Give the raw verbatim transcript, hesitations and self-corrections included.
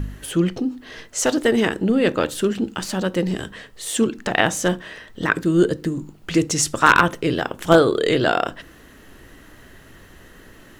sulten. Så er der den her, nu er jeg godt sulten, og så er der den her sult, der er så langt ude, at du bliver desperat, eller vred, eller